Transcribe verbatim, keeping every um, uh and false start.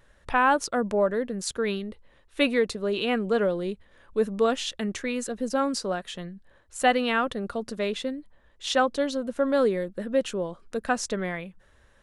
Paths are bordered and screened, figuratively and literally, with bush and trees of his own selection, setting out and cultivation, shelters of the familiar, the habitual, the customary.